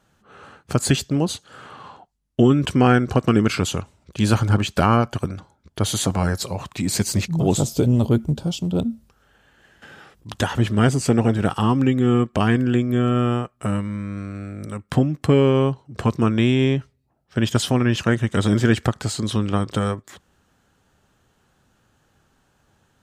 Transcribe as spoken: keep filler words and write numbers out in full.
verzichten muss und mein Portemonnaie mit Schlüssel. Die Sachen habe ich da drin. Das ist aber jetzt auch, die ist jetzt nicht groß. Was hast du in den Rückentaschen drin? Da habe ich meistens dann noch entweder Armlinge, Beinlinge, ähm, eine Pumpe, ein Portemonnaie, wenn ich das vorne nicht reinkriege. Also entweder ich packe das in so ein, da